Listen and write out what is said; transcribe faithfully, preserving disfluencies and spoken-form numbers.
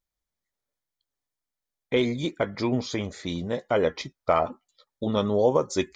Egli aggiunse infine alla città una nuova zecchina.